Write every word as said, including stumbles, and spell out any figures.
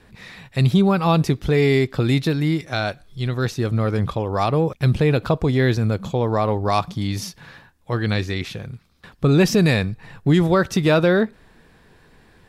And he went on to play collegiately at University of Northern Colorado and played a couple years in the Colorado Rockies organization. But listen in, we've worked together